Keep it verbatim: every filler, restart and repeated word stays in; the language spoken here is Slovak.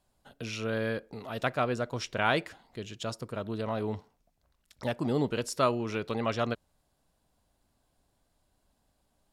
že aj taká vec ako štrajk, keďže častokrát ľudia majú nejakú milnú predstavu, že to nemá žiadne